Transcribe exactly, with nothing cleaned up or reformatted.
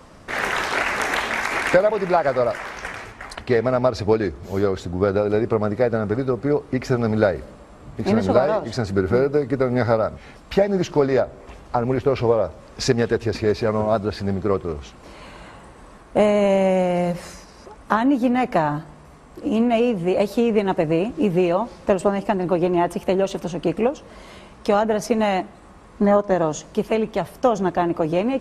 Πέρα από την πλάκα τώρα. Και εμένα μου άρεσε πολύ ο Γιώργος στην κουβέντα. Δηλαδή, πραγματικά ήταν ένα παιδί το οποίο ήξερε να μιλάει. Ήξερε να μιλάει, ήξερε να συμπεριφέρεται και ήταν μια χαρά. Ποια είναι η δυσκολία, αν μου λες τώρα σοβαρά, σε μια τέτοια σχέση, αν ο άντρας είναι μικρότερος? Ε, αν η γυναίκα είναι ήδη, έχει ήδη ένα παιδί, ή δύο, τέλος πάντων έχει κάνει την οικογένειά της, έχει τελειώσει αυτός ο κύκλος, και ο άντρας είναι νεότερος και θέλει και αυτός να κάνει οικογένεια.